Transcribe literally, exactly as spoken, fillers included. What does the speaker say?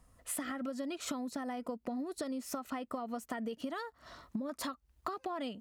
सार्वजनिक शौचालयको पहुँच अनि सफाइको अवस्था देखेर म छक्क परेँ।